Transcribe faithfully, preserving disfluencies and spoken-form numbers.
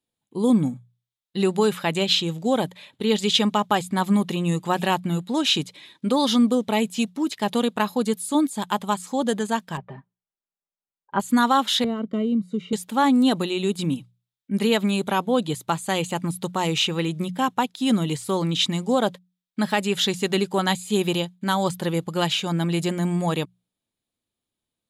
Луну. Любой входящий в город, прежде чем попасть на внутреннюю квадратную площадь, должен был пройти путь, который проходит Солнце от восхода до заката. Основавшие Аркаим существа не были людьми. Древние прабоги, спасаясь от наступающего ледника, покинули солнечный город, находившийся далеко на севере, на острове, поглощенном ледяным морем.